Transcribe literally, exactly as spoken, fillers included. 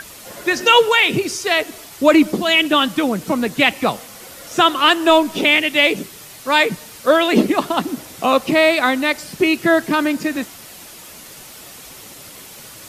There's no way he said what he planned on doing from the get-go. Some unknown candidate, right? Early on. Okay, our next speaker coming to the